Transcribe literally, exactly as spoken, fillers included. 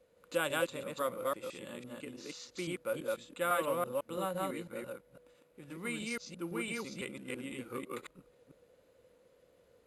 Daddy, I take my brother fishing and get this speedboat going on the bloody river. If the reason the reason getting the hook.